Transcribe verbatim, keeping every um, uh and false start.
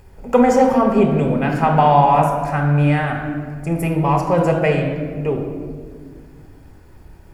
ก็ไม่ใช่ความผิดหนูนะคะบอสครั้งเนี้ยจริงๆบอสควรจะไปดุ